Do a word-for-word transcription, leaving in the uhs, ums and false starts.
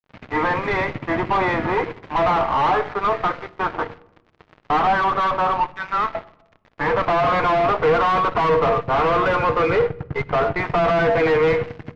ఇవన్నీ చెడిపోయేది మన ఆయుష్ను తగ్గించేస్తాయి. సారా ఏమవుతారు, ముఖ్యంగా పేద తాగలేని వాళ్ళు పేదవాళ్ళు తాగుతారు. దానివల్ల ఏమవుతుంది, ఈ కల్తీ సారా అయితేనేమి